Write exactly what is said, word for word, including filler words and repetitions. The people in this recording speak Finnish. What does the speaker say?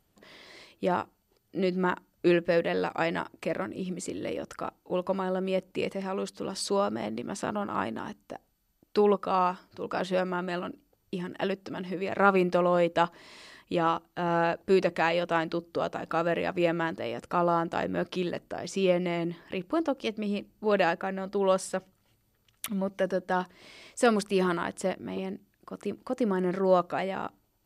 Ja nyt mä ylpeydellä aina kerron ihmisille, jotka ulkomailla miettii, että he haluaisivat tulla Suomeen, niin mä sanon aina, että tulkaa, tulkaa syömään. Meillä on ihan älyttömän hyviä ravintoloita ja ää, pyytäkää jotain tuttua tai kaveria viemään teidät kalaan tai mökille tai sieneen, riippuen toki, että mihin vuoden aikaan ne on tulossa. Mutta tota, se on musta ihanaa, että se meidän koti, kotimainen ruoka ja